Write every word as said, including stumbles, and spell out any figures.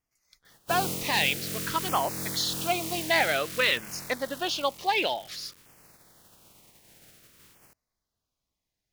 Both teams were coming off extremely narrow wins in the divisional playoffs.